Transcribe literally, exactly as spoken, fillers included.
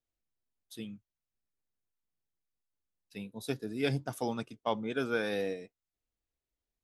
Sim, sim, com certeza. E a gente tá falando aqui de Palmeiras, é